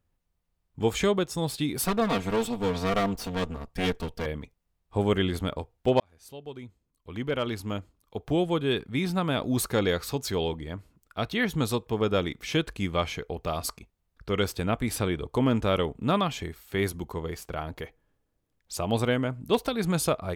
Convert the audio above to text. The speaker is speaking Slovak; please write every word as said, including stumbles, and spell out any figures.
Vo všeobecnosti sa dá náš rozhovor zarámcovať na tieto témy. Hovorili sme o povahe slobody, o liberalizme, o pôvode, význame a úskaliach sociológie a tiež sme zodpovedali všetky vaše otázky, ktoré ste napísali do komentárov na našej facebookovej stránke. Samozrejme, dostali sme sa aj